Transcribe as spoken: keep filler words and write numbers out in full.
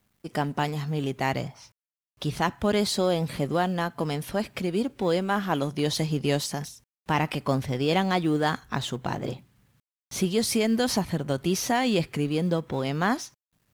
y campañas militares. Quizás por eso Enheduanna comenzó a escribir poemas a los dioses y diosas, para que concedieran ayuda a su padre. Siguió siendo sacerdotisa y escribiendo poemas